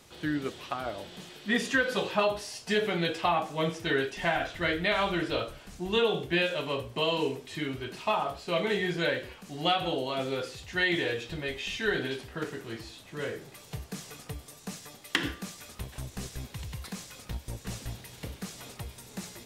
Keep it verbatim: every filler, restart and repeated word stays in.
through the pile. These strips will help stiffen the top once they're attached. Right now there's a little bit of a bow to the top, so I'm going to use a level as a straight edge to make sure that it's perfectly straight.